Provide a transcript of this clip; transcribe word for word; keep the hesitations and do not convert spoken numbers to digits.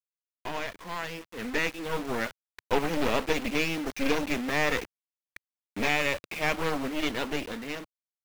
all that crying and begging over over him to update the game, but you don't get mad at mad at Cabler when he didn't update a damn